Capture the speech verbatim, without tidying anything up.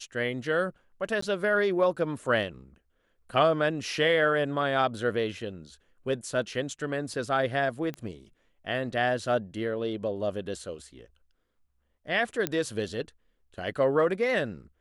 stranger, but as a very welcome friend. Come and share in my observations with such instruments as I have with me, and as a dearly beloved associate." After this visit, Tycho wrote again,